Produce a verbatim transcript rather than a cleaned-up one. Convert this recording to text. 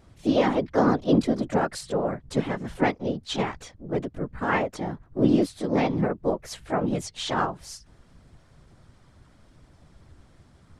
Thea had gone into the drugstore to have a friendly chat with the proprietor who used to lend her books from his shelves.